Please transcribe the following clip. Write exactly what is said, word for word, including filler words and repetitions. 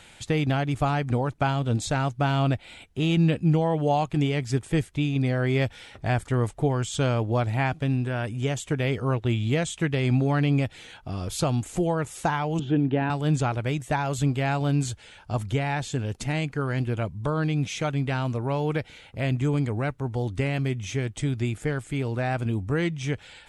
State ninety-five northbound and southbound in Norwalk in the exit fifteen area after, of course, uh, what happened uh, yesterday, early yesterday morning. Uh, some four thousand gallons out of eight thousand gallons of gas in a tanker ended up burning, shutting down the road and doing irreparable damage uh, to the Fairfield Avenue Bridge.